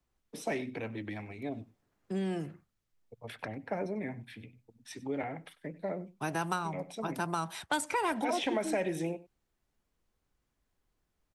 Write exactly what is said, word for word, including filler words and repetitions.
Eu sair pra beber amanhã, Hum, eu vou ficar em casa mesmo, filho. Vou me segurar pra ficar em casa. vai dar Final mal, de vai semana. dar mal. Mas, cara, Começa a agora. assistir uma sériezinha.